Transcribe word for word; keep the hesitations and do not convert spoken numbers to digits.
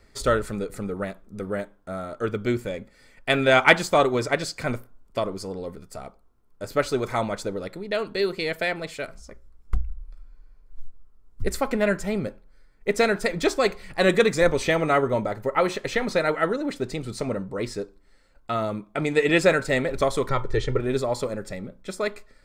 started from the from the rent the rent uh, or the Boo thing, and uh, I just thought it was I just kind of thought it was a little over the top, especially with how much they were like, we don't boo here, family show. It's like, it's fucking entertainment. It's entertainment. Just like, and a good example, Sham and I were going back and forth. I was Sham was saying, I, I really wish the teams would somewhat embrace it. Um, I mean, it is entertainment. It's also a competition, but it is also entertainment. Just like